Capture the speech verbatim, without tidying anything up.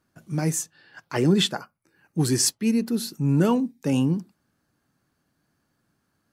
Mas aí onde está? Os espíritos não têm